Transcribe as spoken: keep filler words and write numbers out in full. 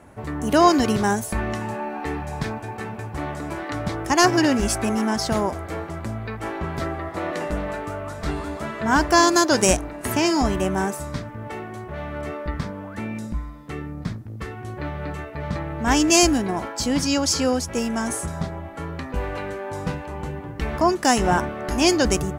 色を塗ります。カラフルにしてみましょう。マーカーなどで線を入れます。マイネームの中字を使用しています。今回は粘土で立